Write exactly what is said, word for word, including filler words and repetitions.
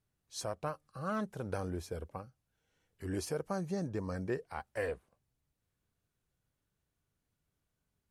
Satan entre dans le serpent et le serpent vient demander à Ève: